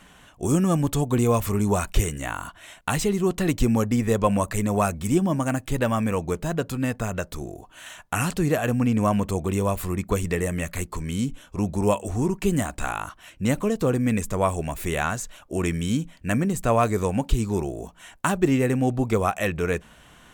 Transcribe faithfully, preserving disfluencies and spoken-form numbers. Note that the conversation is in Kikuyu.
Uyu niwe mutongoria wa bũrũri wa Kenya. Aciarirwo tarĩki ĩmwe Dithemba mwaka-inĩ wa ngiri ĩmwe magana kenda ma mĩrongo ĩtandatũ na ĩtandatũ. Aratũire arĩ mũnini wa mutongoria wa bũrũri kwa ihinda rĩa mĩaka ikũmi rungu rwa Uhuru Kenyatta. Nĩ akoretwo arĩ Minister wa Home Affairs, ũrĩmi na Minister wa gĩthomo kĩa igũrũ. Ambĩrĩirie arĩ mũmbunge wa Eldoret